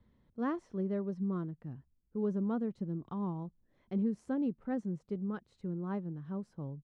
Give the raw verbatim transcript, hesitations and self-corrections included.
Lastly, there was Monica, who was a mother to them all, and whose sunny presence did much to enliven the household.